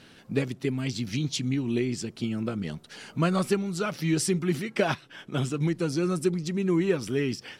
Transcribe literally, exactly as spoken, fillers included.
deve ter mais de vinte mil leis aqui em andamento. Mas nós temos um desafio, é simplificar. Nós, muitas vezes nós temos que diminuir as leis,